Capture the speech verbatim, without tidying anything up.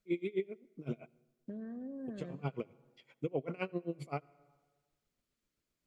นั่นแหละ อืผมชอบม มากเลย แล้วผมก็นั่งฟัง